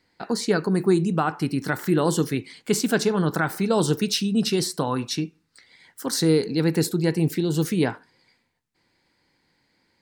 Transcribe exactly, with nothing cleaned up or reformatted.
ossia come quei dibattiti tra filosofi che si facevano tra filosofi cinici e stoici. Forse li avete studiati in filosofia.